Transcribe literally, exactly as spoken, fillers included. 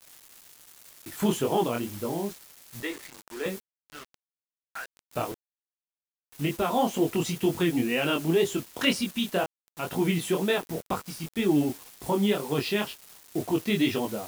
Il faut se rendre à l'évidence, Delphine Boulet parut. Les parents sont aussitôt prévenus et Alain Boulet se précipite à, à Trouville-sur-Mer pour participer aux premières recherches aux côtés des gendarmes.